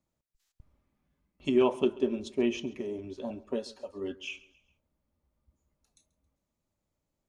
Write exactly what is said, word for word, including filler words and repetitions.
He offered demonstration games and press coverage.